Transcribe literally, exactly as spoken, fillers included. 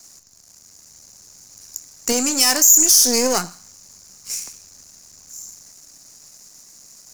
ты меня рассмешила